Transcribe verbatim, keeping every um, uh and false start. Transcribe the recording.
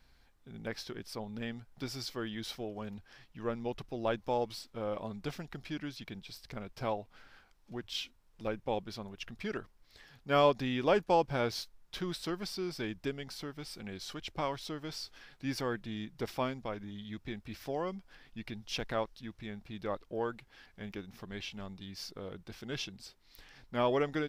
next to its own name. This is very useful when you run multiple light bulbs uh, on different computers. You can just kind of tell which light bulb is on which computer. Now the light bulb has two services, a dimming service and a switch power service. These are de defined by the U P N P forum. You can check out U P N P dot org and get information on these uh, definitions. Now what I'm going